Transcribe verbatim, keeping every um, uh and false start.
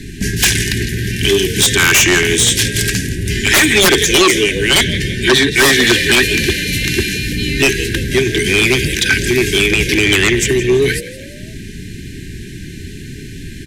Those are pistachios. I haven't had a close one, right? I usually just bite them. No, you don't do that all the time. You don't better not get on the run for a boy.